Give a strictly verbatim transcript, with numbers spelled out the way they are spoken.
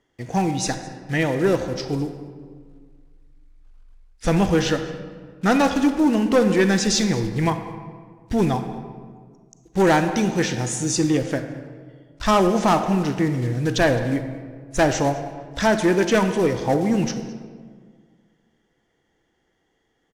情况遇下没有任何出路。怎么回事？难道他就不能断绝那些性友谊吗？不能，不然定会使他撕心裂肺。他无法控制对女人的占有欲，再说他觉得这样做也毫无用处。